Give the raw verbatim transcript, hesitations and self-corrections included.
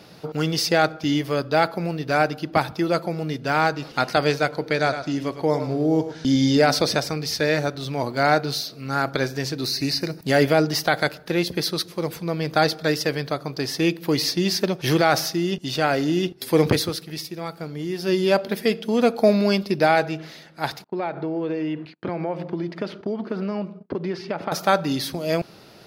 uma iniciativa da comunidade, que partiu da comunidade, através da cooperativa Coamor e a Associação de Serra dos Morgados, na presidência do Cícero. E aí vale destacar que três pessoas que foram fundamentais para esse evento acontecer, que foi Cícero, Juraci e Jair, foram pessoas que vestiram a camisa, e a Prefeitura, como entidade articuladora e que promove políticas públicas, não podia se afastar disso. É um